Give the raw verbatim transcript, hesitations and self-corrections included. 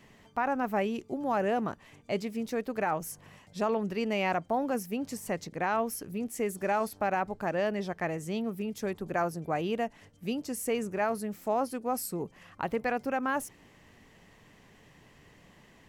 Paranavaí, Umuarama, é de vinte e oito graus. Já Londrina e Arapongas, vinte e sete graus. vinte e seis graus para Apucarana e Jacarezinho, vinte e oito graus em Guaíra, vinte e seis graus em Foz do Iguaçu. A temperatura máxima